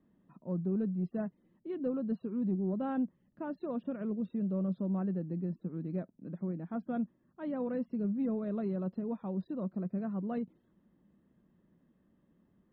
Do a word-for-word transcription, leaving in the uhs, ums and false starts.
oo dowladdiisa iyo dowladda sacuudigu wadaan kaasi oo sharci lagu siin doono soomaalida degan sacuudiga. madaxweyne xasan ayaa waraysiga v o a la yeelatay waxa uu sidoo kale kaga hadlay